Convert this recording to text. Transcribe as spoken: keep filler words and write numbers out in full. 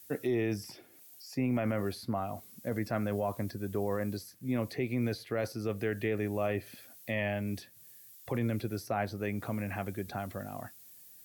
is seeing my members smile every time they walk into the door, and just, you know, taking the stresses of their daily life and putting them to the side so they can come in and have a good time for an hour.